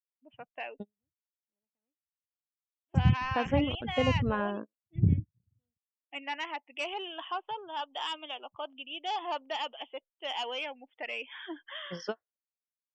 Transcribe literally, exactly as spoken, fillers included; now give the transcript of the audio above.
اتبسطت أوي. فزي ما قُلت فخلّينا لِك نقول ما اهم. إن أنا هاتجاهل اللي حصل، هابدأ أعمل علاقات جديدة، هابدأ أبقى سِت قوية ومفترية. بالضبط.